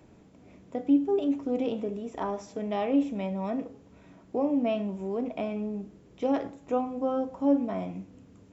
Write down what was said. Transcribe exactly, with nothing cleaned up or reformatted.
the people included in the list are Sundaresh Menon Wong Meng Voon and George Dromgold Coleman